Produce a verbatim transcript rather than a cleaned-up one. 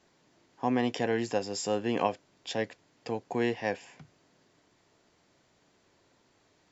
How Many Calories Does A Serving of Chai Tow Kuay Have